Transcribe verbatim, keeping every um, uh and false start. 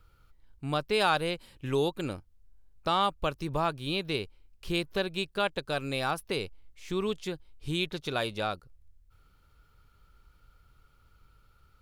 मते हारे लोक न तां प्रतिभागियें दे खेतर गी घट्ट करने आस्तै शुरू च हीट चलाई जाह्‌ग।